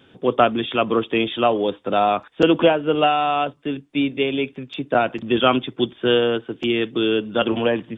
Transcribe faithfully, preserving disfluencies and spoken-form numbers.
potabile și la Broșteni și la Ostra. Se lucrează la stâlpii de electricitate. Deja am început să, să fie dat drumul la